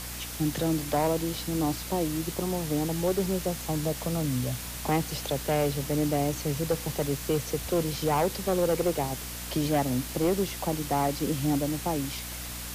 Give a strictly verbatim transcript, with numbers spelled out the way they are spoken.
entrando dólares no nosso país e promovendo a modernização da economia. Com essa estratégia, o B N D E S ajuda a fortalecer setores de alto valor agregado, que geram empregos de qualidade e renda no país,